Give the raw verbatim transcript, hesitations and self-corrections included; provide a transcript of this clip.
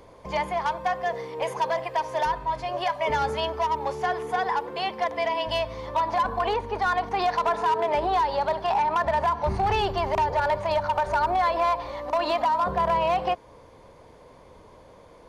जैसे हम तक इस खबर की तफसीलात पहुंचेंगी, अपने नाज़रीन को हम मुसलसल अपडेट करते रहेंगे। पंजाब पुलिस की जानिब से यह खबर सामने नहीं आई है, बल्कि अहमद रजा कसूरी की जानिब से यह खबर सामने आई है। वो ये दावा कर रहे हैं कि